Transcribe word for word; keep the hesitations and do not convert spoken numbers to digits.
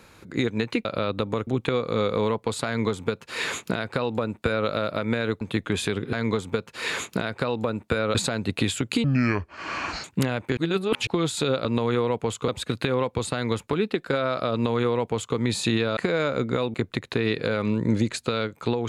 ir ne tik dabar būti Europos Sąjungos, bet kalbant per Amerikos santykius ir Sąjungos, bet kalbant per santykiai su Kinija, apie Lietuvos, nauja Europos, apskritai Europos Sąjungos politika, nauja Europos komisija, gal kaip tik tai vyksta klausimas